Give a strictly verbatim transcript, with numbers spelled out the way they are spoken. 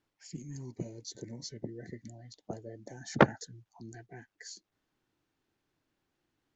Female birds can also be recognized by their dash pattern on their backs.